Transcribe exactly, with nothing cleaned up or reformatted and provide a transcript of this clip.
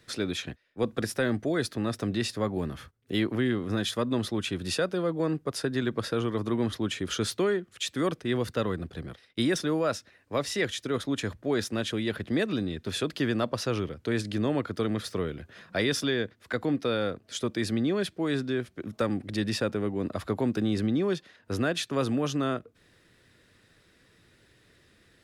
следующее. Вот представим поезд, у нас там десять вагонов. И вы, значит, в одном случае в десятый вагон подсадили пассажира, в другом случае в шестой, в четвертый и во второй, например. И если у вас во всех четырех случаях поезд начал ехать медленнее, то все-таки вина пассажира, то есть генома, который мы встроили. А если в каком-то что-то изменилось в поезде, там, где десятый вагон, а в каком-то не изменилось, значит, возможно...